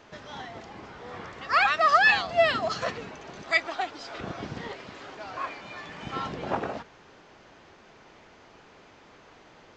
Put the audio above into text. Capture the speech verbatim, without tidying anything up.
I'm behind you! Right behind you.